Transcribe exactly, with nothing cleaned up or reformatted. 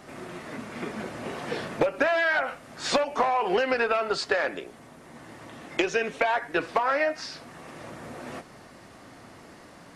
But their so-called limited understanding is in fact defiance